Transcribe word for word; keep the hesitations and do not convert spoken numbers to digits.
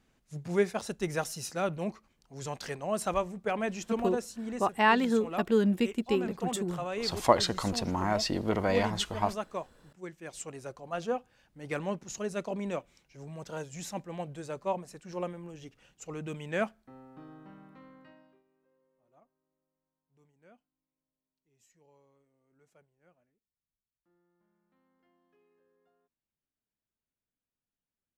vous pouvez faire cet exercice-là, donc vous entraînant, et ça va vous permettre justement d'assimiler cette position-là, er blevet en vigtig del af kulturen. Så folk skal komme til mig og sige, ved du hvad, jeg har sgu haft. Vous pouvez le faire sur les accords majeurs, mais également sur les accords mineurs. Je vais vous montrer juste simplement deux accords, mais c'est toujours la même logique. Sur le do mineur, voilà, do mineur, et sur euh, le fa mineur, allez.